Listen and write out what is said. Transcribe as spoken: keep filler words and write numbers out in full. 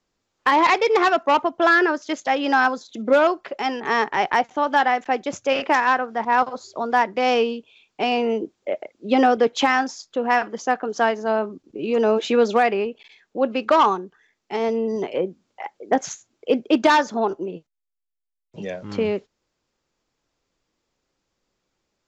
I, I didn't have a proper plan. I was just, uh, you know, I was broke, and uh, I, I thought that if I just take her out of the house on that day, and, uh, you know, the chance to have the circumciser, you know, she was ready, would be gone. And it, that's, it, it does haunt me. Yeah. To,